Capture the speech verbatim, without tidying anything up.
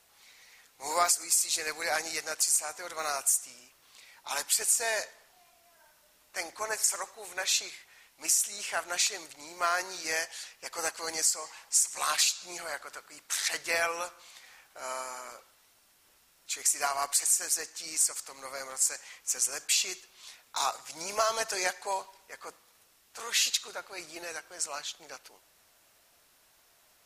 Mohu vás ujistit, že nebude ani třicátého prvního dvanáctého Ale přece ten konec roku v našich myslích a v našem vnímání je jako takové něco zvláštního, jako takový předěl. Člověk si dává předsevzetí, co v tom novém roce chce zlepšit a vnímáme to jako, jako trošičku takové jiné, takové zvláštní datum.